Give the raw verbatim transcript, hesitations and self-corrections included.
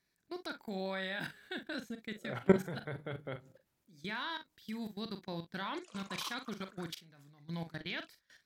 Ну, такое. Закатил глаза. Я пью воду по утрам натощак уже очень давно, много лет.